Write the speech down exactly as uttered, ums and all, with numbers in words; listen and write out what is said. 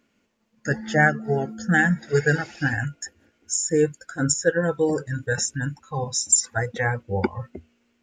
The Jaguar plant within a plant saved considerable investment costs by Jaguar.